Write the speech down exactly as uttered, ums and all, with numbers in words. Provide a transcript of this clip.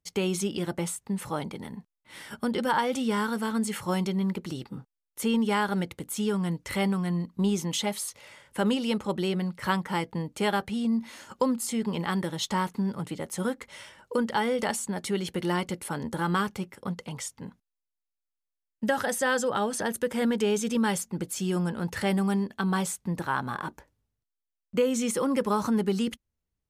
Daisy ihre besten Freundinnen. Und über all die Jahre waren sie Freundinnen geblieben. Zehn Jahre mit Beziehungen, Trennungen, miesen Chefs, Familienproblemen, Krankheiten, Therapien, Umzügen in andere Staaten und wieder zurück und all das natürlich begleitet von Dramatik und Ängsten. Doch es sah so aus, als bekäme Daisy die meisten Beziehungen und Trennungen am meisten Drama ab. Daisys ungebrochene Beliebtheit